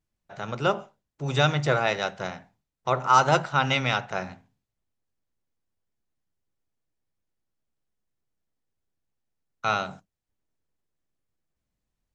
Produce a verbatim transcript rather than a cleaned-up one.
था, मतलब पूजा में चढ़ाया जाता है, और आधा खाने में आता है। हाँ।